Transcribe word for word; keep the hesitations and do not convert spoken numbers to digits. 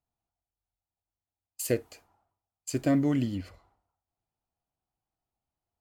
sept. C'est un beau livre.